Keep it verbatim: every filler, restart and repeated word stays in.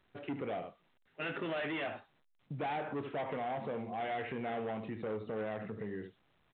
keep it up. What a cool idea. That was fucking awesome. I actually now want two Solar Storm reactor figures.